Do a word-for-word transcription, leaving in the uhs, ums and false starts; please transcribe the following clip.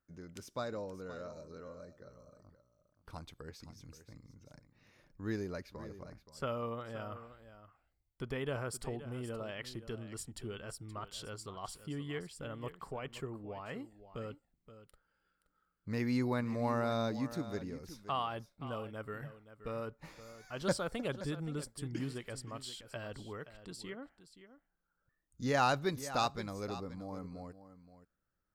despite all their uh, little like uh, controversies and things, I really like Spotify. So yeah, yeah. The data has the told data me has that told I actually didn't I listen to it as much as the last few years, and I'm not quite sure why, but maybe you went more uh, YouTube videos. Oh, I no, never. But I just I think I didn't listen to music as much at work this year. Yeah, I've been stopping a little bit more and more.